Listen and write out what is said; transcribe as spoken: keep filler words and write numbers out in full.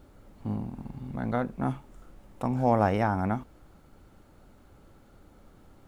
อืมมันก็เนาะต้องโฮหลายอย่างอะเนาะ